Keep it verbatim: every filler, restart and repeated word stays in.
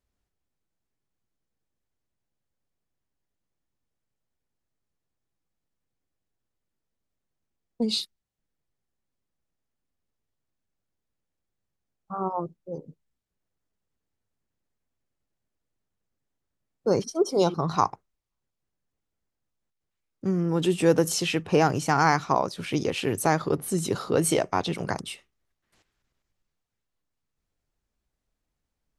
但是哦，对对，心情也很好。嗯，我就觉得其实培养一项爱好，就是也是在和自己和解吧，这种感觉。